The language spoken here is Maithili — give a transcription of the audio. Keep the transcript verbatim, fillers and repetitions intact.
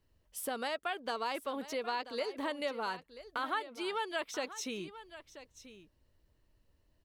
समय पर दवाई पहुँचेबाक लेल धन्यवाद। अहाँ जीवन रक्षक छी।